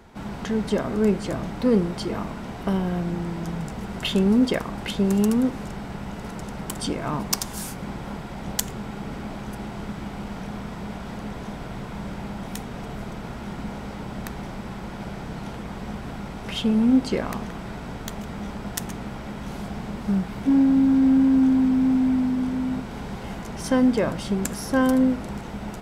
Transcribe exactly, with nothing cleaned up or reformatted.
直角、锐角、钝角，嗯，平角、平角，平角，嗯哼，三角形，三